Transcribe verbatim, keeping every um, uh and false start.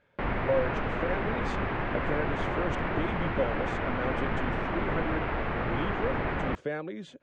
Large families. Canada's first baby bonus amounted to three hundred leave to families